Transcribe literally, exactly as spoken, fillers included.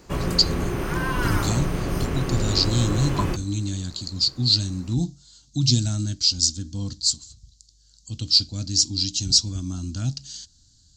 Drugie to upoważnienie do pełnienia jakiegoś urzędu udzielane przez wyborców. Oto przykłady z użyciem słowa mandat.